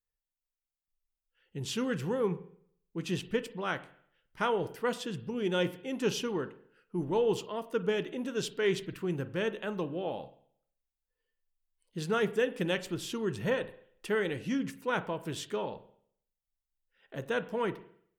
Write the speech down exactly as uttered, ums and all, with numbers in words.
In Seward's room, which is pitch black, Powell thrusts his Bowie knife into Seward, who rolls off the bed into the space between the bed and the wall. His knife then connects with Seward's head, tearing a huge flap off his skull. At that point,